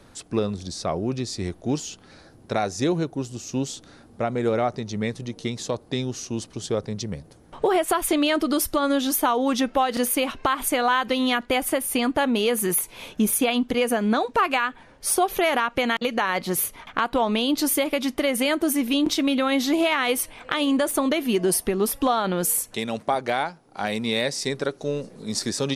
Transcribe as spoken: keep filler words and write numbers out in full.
os planos de saúde, esse recurso, trazer o recurso do SUS para melhorar o atendimento de quem só tem o SUS para o seu atendimento. O ressarcimento dos planos de saúde pode ser parcelado em até sessenta meses e, se a empresa não pagar, sofrerá penalidades. Atualmente, cerca de trezentos e vinte milhões de reais ainda são devidos pelos planos. Quem não pagar, a ANS entra com inscrição de